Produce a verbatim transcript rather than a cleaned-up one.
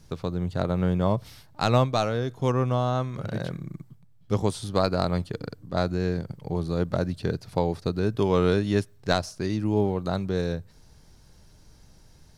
استفاده میکردن و اینا. الان برای کرونا هم به خصوص بعد الان که بعد اوضاع بدی که اتفاق افتاده دوباره یه دسته ای رو آوردن به